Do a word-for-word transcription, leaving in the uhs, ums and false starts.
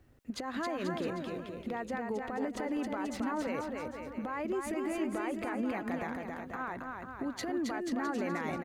ᱡᱟᱦᱟᱸᱭ ᱜᱮ ᱨᱟᱡᱟ ᱜᱳᱯᱟᱞᱟᱪᱟᱨᱤ ᱵᱟᱪᱷᱱᱟᱣ ᱨᱮ ᱵᱟᱭᱨᱤ ᱥᱟᱹᱜᱟᱹᱭ ᱵᱟᱭ ᱠᱟᱹᱢᱤ ᱟᱠᱟᱫᱟ ᱟᱨ ᱩᱪᱷᱟᱹᱱ ᱵᱟᱪᱷᱱᱟᱣ ᱞᱮᱱᱟᱭ।